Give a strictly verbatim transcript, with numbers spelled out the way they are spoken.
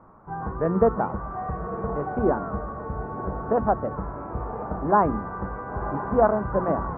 Vendetta, Esian, Zesatek, Lain, Itziarren semea.